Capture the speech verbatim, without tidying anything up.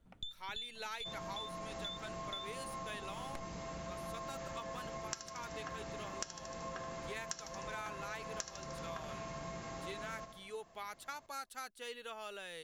खाली light house में जखन प्रवेश कयलहुँ तऽ सतत अपन पाछाँ देखैत रहलहुँ, किएक तऽ हमरा लागि रहल छल जेना कियो पाछाँ पाछाँ चलि रहल अइ।